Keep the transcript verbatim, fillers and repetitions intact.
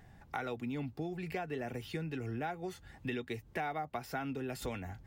a la opinión pública de la región de los lagos de lo que estaba pasando en la zona.